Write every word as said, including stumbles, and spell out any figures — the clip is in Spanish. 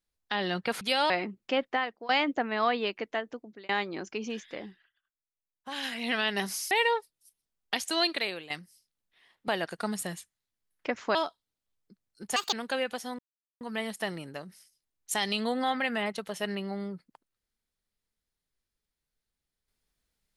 A lo que fue yo. ¿Qué tal? Cuéntame, oye, ¿qué tal tu cumpleaños? ¿Qué hiciste? Ay, hermana. Pero estuvo increíble. Bueno, ¿qué cómo estás? ¿Qué fue? Oh, sabes que nunca había pasado un cumpleaños tan lindo. O sea, ningún hombre me ha hecho pasar ningún